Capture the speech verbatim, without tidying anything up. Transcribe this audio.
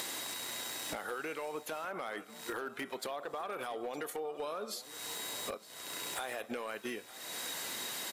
I heard it all the time. I heard people talk about it, how wonderful it was, but I had no idea.